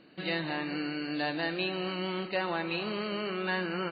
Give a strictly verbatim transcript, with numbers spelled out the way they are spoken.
جهنم منك وممن